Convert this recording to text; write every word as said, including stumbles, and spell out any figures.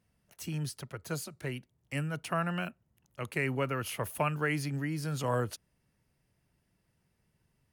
teams to participate in the tournament, okay, whether it's for fundraising reasons or it's